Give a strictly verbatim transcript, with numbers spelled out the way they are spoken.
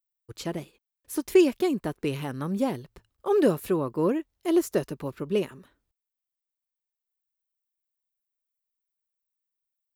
dig. Så tveka inte att be henne om hjälp om du har frågor eller stöter på problem.